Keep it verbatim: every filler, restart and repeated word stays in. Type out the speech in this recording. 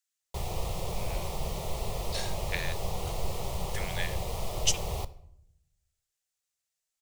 えー、でもねちょっ